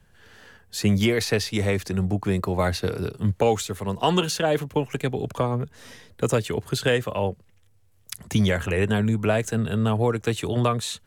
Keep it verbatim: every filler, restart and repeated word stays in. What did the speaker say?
signeersessie heeft in een boekwinkel waar ze een poster van een andere schrijver per ongeluk hebben opgehangen. Dat had je opgeschreven al tien jaar geleden. Nou, nu blijkt, en, en nou hoorde ik dat je onlangs